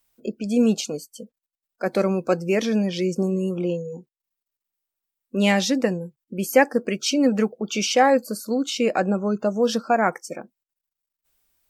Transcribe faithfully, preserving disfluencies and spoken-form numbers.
эпидемичности, которому подвержены жизненные явления. Неожиданно, без всякой причины, вдруг учащаются случаи одного и того же характера.